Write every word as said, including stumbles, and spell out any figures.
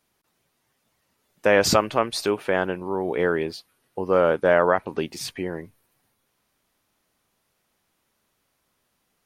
They are sometimes still found in rural areas, although they are rapidly disappearing.